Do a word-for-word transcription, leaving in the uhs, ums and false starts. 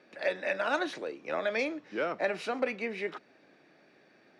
and, and honestly, you know what I mean? Yeah. And if somebody gives you